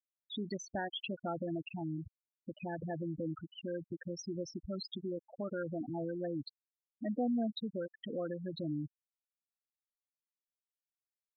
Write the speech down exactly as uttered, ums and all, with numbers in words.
She dispatched her father in a cab, the cab having been procured because he was supposed to be a quarter of an hour late, and then went to work to order her dinner.